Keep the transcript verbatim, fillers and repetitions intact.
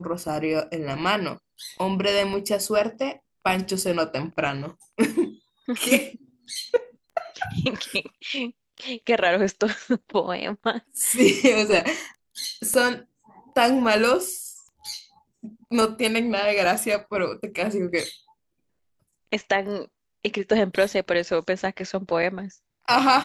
rosario en la mano. Hombre de mucha suerte, Pancho cenó temprano. ¿Qué? qué, qué raro estos poemas. Sí, o sea, son tan malos, no tienen nada de gracia, pero te quedas así que... Están escritos en prosa y por eso pensás que son poemas. Ajá,